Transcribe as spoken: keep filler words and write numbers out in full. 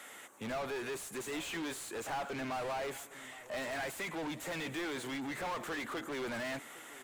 You know, this this issue is, has happened in my life, and, and I think what we tend to do is we, we come up pretty quickly with an answer.